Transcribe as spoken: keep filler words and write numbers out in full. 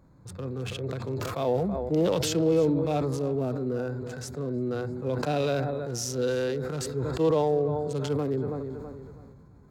z pewnością taką trwałą. Otrzymują bardzo ładne, przestronne lokale z infrastrukturą, z ogrzewaniem